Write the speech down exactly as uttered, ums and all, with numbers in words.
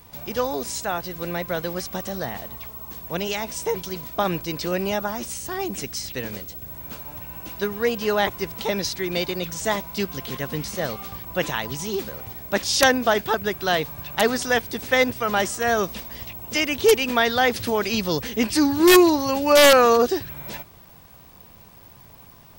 It all started when my brother was but a lad, when he accidentally bumped into a nearby science experiment. The radioactive chemistry made an exact duplicate of himself, but I was evil. But shunned by public life, I was left to fend for myself, dedicating my life toward evil and to rule the world.